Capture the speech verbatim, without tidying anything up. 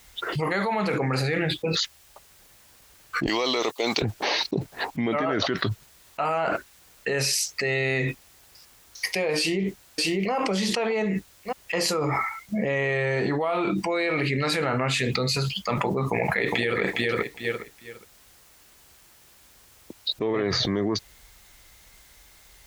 ¿Por qué como entre conversaciones, pues? Igual de repente. Me mantiene ah, despierto. Ah, este... ¿Qué te voy a decir? Sí, no, pues sí está bien. Eso. Eh, igual puedo ir al gimnasio en la noche, entonces pues tampoco es como que pierde, pierde, pierde, pierde. Sobres, me gusta.